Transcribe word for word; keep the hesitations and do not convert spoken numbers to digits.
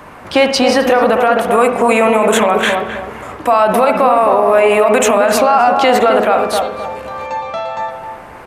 Keći treba da prati dvojku i on je obično lakše. Pa dvojka je obično vesla, a Keć gleda pravac.